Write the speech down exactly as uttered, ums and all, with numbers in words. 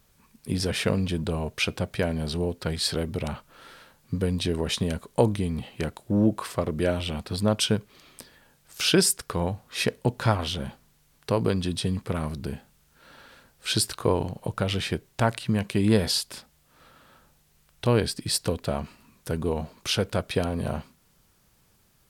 i zasiądzie do przetapiania złota i srebra, będzie właśnie jak ogień, jak łuk farbiarza. To znaczy wszystko się okaże. To będzie dzień prawdy. Wszystko okaże się takim, jakie jest. To jest istota tego przetapiania